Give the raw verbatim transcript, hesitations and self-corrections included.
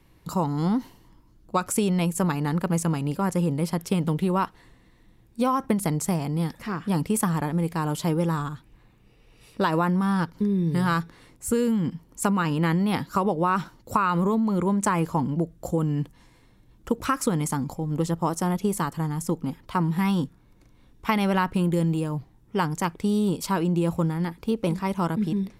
ของวัคซีนในสมัยนั้นกับในสมัยนี้ก็อาจจะเห็นได้ชัดเจนตรงที่ว่ายอดเป็นแสนๆเนี่ยอย่างที่สหรัฐอเมริกาเราใช้เวลาหลายวันมากนะคะซึ่งสมัยนั้นเนี่ยเขาบอกว่าความร่วมมือร่วมใจของบุคคลทุกภาคส่วนในสังคมโดยเฉพาะเจ้าหน้าที่สาธารณสุขเนี่ยทำให้ภายในเวลาเพียงเดือนเดียวหลังจากที่ชาวอินเดียคนนั้นอะที่เป็นไข้ทรพิษ